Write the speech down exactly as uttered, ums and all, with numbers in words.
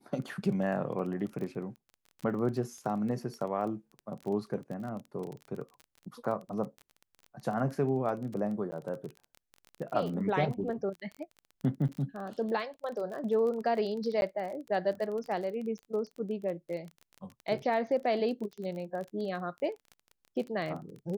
क्योंकि मैं already fresher हूँ। बट वो जब सामने से सवाल पोज करते हैं ना, तो फिर उसका मतलब अचानक से वो आदमी ब्लैंक हो जाता है। फिर अब नहीं, मैं क्या ब्लैंक बोलूं? मत होना है। हाँ, तो ब्लैंक मत होना। जो उनका रेंज रहता है, ज्यादातर वो सैलरी डिस्क्लोज खुद ही करते हैं। ओके। एचआर से पहले ही पूछ लेने का कि यहाँ पे कितना है। हाँ